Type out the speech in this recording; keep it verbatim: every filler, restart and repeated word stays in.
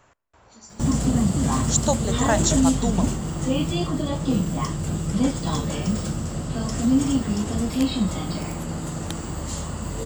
Что, блядь, раньше подумал?